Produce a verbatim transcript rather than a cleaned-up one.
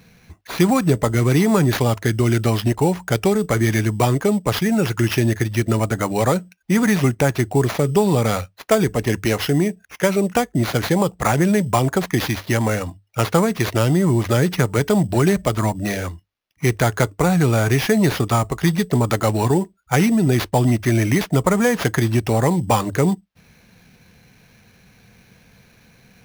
Сегодня поговорим о несладкой доле должников, которые поверили банкам, пошли на заключение кредитного договора и в результате курса доллара стали потерпевшими, скажем так, не совсем от правильной банковской системы. Оставайтесь с нами, вы узнаете об этом более подробнее. Итак, как правило, решение суда по кредитному договору, а именно исполнительный лист, направляется кредиторам, банкам,